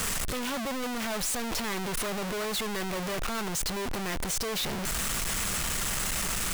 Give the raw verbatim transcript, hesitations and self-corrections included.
They had been in the house some time before the boys remembered their promise to meet them at the station.